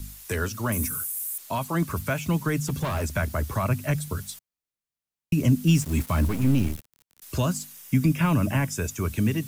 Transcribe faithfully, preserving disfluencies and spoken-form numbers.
there's Grainger, offering professional-grade supplies backed by product experts and easily find what you need. Plus, you can count on access to a committed